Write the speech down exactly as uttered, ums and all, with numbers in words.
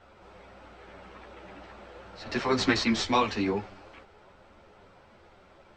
The difference may seem small to you,